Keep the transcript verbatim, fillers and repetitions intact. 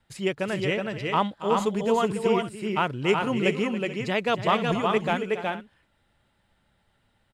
ᱥᱤᱭᱟ ᱠᱟᱱᱟ ᱡᱮ ᱟᱢ ᱚᱥᱩᱵᱤᱫᱷᱟᱣᱟᱱ ᱥᱤᱴ ᱟᱨ ᱞᱮᱜᱨᱩᱢ ᱞᱟᱹᱜᱤᱫ ᱡᱟᱭᱜᱟ ᱵᱟᱝ ᱦᱩᱭᱩᱜ ᱞᱮᱠᱟᱱ